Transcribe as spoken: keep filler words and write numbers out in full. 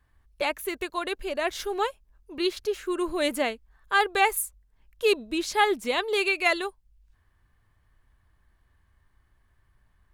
ট্যাক্সিতে করে ফেরার সময় বৃষ্টি শুরু হয়ে যায় আর ব্যাস, কী বিশাল জ্যাম লেগে গেল!